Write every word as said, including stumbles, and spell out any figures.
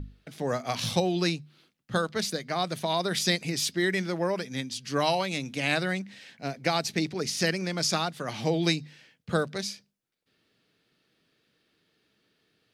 for a, a holy purpose, that God the Father sent his Spirit into the world, and it's drawing and gathering uh, God's people. He's setting them aside for a holy purpose.